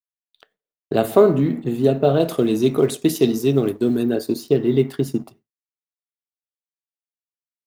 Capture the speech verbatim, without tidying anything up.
La fin du vit apparaître les écoles spécialisées dans les domaines associés à l'électricité.